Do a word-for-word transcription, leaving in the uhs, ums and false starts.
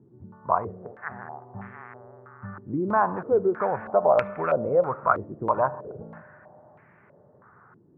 bajs. Vi människor brukar ofta bara spola ner vårt bajs i toaletten.